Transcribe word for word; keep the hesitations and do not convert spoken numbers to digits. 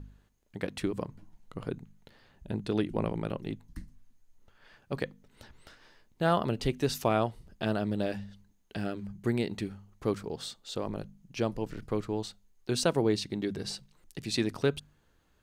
I got two of them. Go ahead and delete one of them I don't need. Okay. Now I'm going to take this file and I'm going to um, bring it into Pro Tools. So I'm going to jump over to Pro Tools. There's several ways you can do this. If you see the clips,